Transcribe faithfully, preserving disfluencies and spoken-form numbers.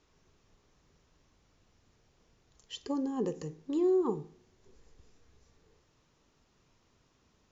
что надо то мяу